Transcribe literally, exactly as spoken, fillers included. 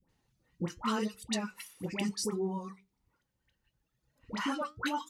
with pile of turf against the wall, and have a clock